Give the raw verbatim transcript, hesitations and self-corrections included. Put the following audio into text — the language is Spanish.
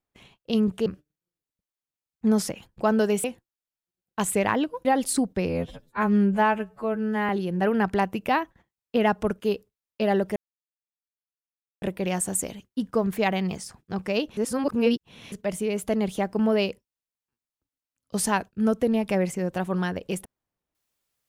en que, no sé, cuando desee hacer algo, ir al súper, andar con alguien, dar una plática, era porque era lo que requerías hacer y confiar en eso, ¿ok? Es un poco percibe esta energía como de, o sea, no tenía que haber sido de otra forma de esta